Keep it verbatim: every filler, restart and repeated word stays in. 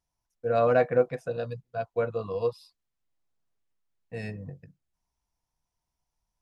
pero ahora creo que solamente me acuerdo dos. Eh,